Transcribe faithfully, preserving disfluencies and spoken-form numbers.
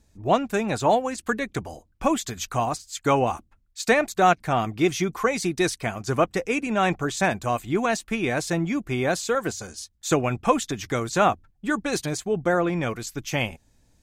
One thing is always predictable. Postage costs go up. Stamps dot com gives you crazy discounts of up to eighty-nine percent off U S P S and U P S services. So when postage goes up, your business will barely notice the change.